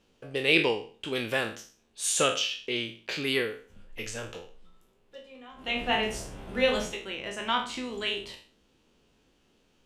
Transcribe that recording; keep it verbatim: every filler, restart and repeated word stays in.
been able to invent such a clear example. But do you not think that it's realistically, is it not too late